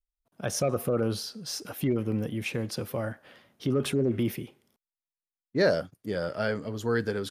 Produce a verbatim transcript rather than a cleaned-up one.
I saw the photos, a few of them that you've shared so far. He looks really beefy. Yeah, yeah. I, I was worried that it was